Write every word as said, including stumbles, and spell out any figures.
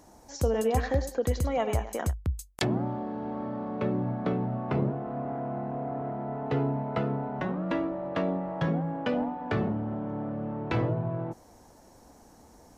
sobre viajes, turismo y aviación.